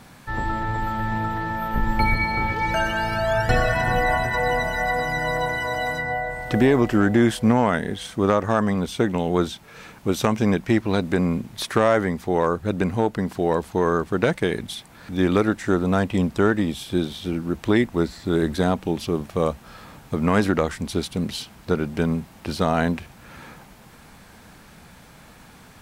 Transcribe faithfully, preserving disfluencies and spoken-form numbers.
To be able to reduce noise without harming the signal was, was something that people had been striving for, had been hoping for, for, for decades. The literature of the nineteen thirties is replete with uh, examples of, uh, of noise reduction systems that had been designed